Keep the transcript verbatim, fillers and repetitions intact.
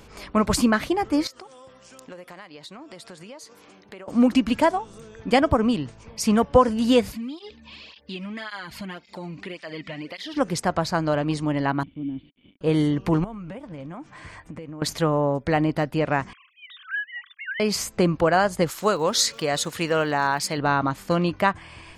Bueno, pues imagínate esto, lo de Canarias, ¿no?, de estos días, pero multiplicado ya no por mil, sino por diez mil y en una zona concreta del planeta. Eso es lo que está pasando ahora mismo en el Amazonas, el pulmón verde, ¿no?, de nuestro planeta Tierra. Hay temporadas de fuegos que ha sufrido la selva amazónica